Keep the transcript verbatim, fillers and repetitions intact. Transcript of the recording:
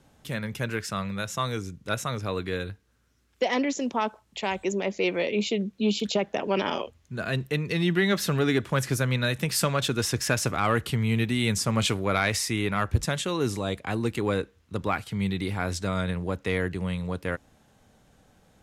Ken and Kendrick song. That song is that song is hella good. The Anderson .Paak track is my favorite. You should you should check that one out. No, and, and and you bring up some really good points because I mean I think so much of the success of our community and so much of what I see in our potential is like I look at what the Black community has done and what they are doing, what they're